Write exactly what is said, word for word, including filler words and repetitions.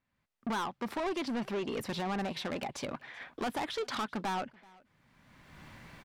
well, before we get to the three Ds, which I want to make sure we get to, let's actually talk about